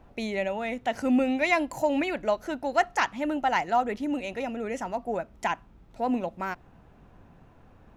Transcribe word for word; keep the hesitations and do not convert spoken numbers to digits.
ปีเลยนะเว้ยแต่คือมึงก็ยังคงไม่หยุดลกคือกูก็จัดให้มึงไปหลายรอบโดยที่มึงเองก็ยังไม่รู้ด้วยซ้ำว่ากูแบบจัดเพราะว่ามึงลกมาก